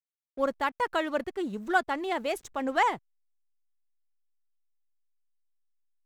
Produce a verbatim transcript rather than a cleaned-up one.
ஒரு தட்ட கழுவறதுக்கு இவ்ளோ தண்ணியா வேஸ்ட் பண்ணுவ?